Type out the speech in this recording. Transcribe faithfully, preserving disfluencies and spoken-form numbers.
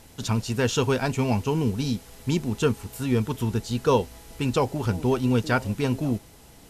是长期在社会安全网中努力，弥补政府资源不足的机构，并照顾很多因为家庭变故